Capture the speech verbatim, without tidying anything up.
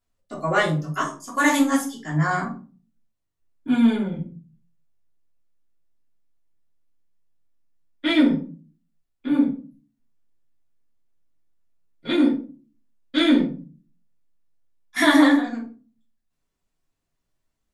とかワインとか、そこら辺が好きかな。うん。うん。うん。うん。うん。